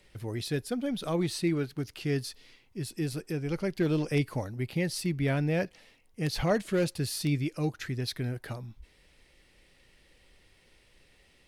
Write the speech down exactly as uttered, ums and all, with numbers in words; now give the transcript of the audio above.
Before he said, sometimes all we see with, with kids is, is they look like they're a little acorn. We can't see beyond that. And it's hard for us to see the oak tree that's going to come.